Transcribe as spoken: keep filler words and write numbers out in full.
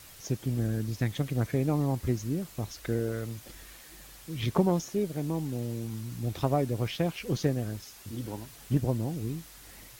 c'est une distinction qui m'a fait énormément plaisir parce que j'ai commencé vraiment mon, mon travail de recherche au C N R S. Librement. Librement, oui.